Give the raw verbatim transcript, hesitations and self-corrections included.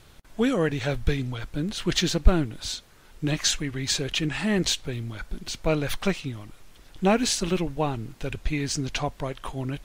We already have beam weapons, which is a bonus. Next we research enhanced beam weapons by left-clicking on it. Notice the little one that appears in the top right corner